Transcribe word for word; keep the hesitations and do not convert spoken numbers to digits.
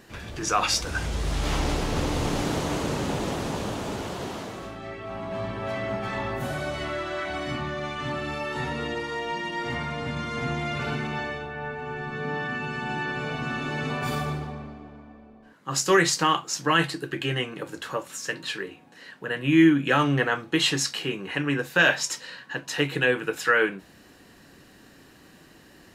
disaster. Our story starts right at the beginning of the twelfth century, when a new, young and ambitious king, Henry the First, had taken over the throne.